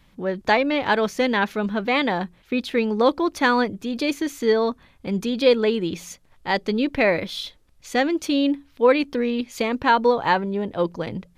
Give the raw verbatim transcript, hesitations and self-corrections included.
with Daime Arocena from Havana, featuring local talent D J Cecile and D J Ladies at the New Parish, seventeen forty-three San Pablo Avenue in Oakland.